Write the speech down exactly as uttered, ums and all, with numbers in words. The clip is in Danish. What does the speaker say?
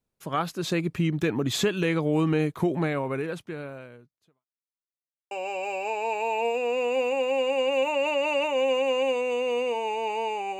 for resten af sækkepipen, den må de selv lægge rode med, komave og hvad det ellers bliver...